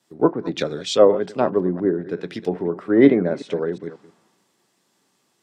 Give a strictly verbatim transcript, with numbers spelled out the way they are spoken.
work with each other. So it's not really weird that the people who are creating that story would